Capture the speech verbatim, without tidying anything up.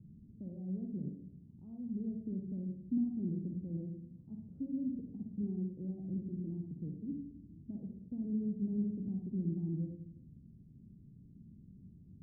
So I wrote this. Our LeoSPHL smart memory controllers are proven to optimize A I inferencing applications by expanding memory capacity and bandwidth